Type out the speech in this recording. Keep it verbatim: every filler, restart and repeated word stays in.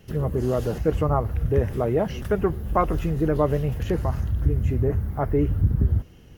prima perioadă personal de la Iași. Pentru patru cinci zile va veni șefa clinicii de A T I